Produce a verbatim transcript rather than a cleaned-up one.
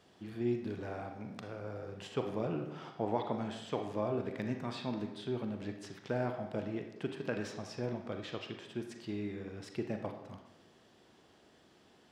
de la, euh, du survol. On va voir comme un survol avec une intention de lecture, un objectif clair. On peut aller tout de suite à l'essentiel, on peut aller chercher tout de suite ce qui est, euh, ce qui est important.